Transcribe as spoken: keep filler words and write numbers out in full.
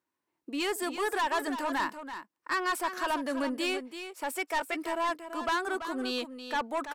बियो जोबोद रागा जोंथावना। आं आसा खालामदोंमोन दि सासे कारपेन्टारआ गोबां रोखोमनि कापब'र्ड